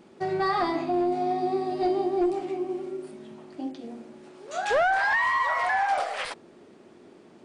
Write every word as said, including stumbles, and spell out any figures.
My hands. Thank you.